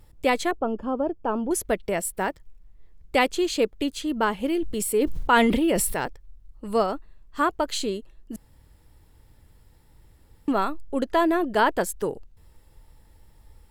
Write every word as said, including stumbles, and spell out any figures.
त्याच्या पंखावर तांबूस पट्टे असतात, त्याची शेपटीची बाहेरील पिसे पांढरी असतात व हा पक्षी झोपताना किंवा उडताना गात असतो.